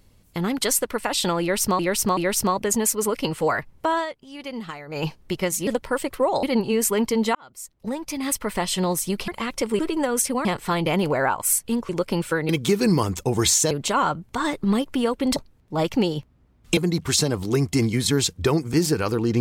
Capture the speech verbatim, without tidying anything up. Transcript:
And I'm just the professional your small your small your small business was looking for. But you didn't hire me because you're the perfect role. You didn't use LinkedIn Jobs. LinkedIn has professionals you can't actively, including those who can't find anywhere else, including looking for a in a given month over seven new job, but might be open to, like me. seventy percent of LinkedIn users don't visit other leading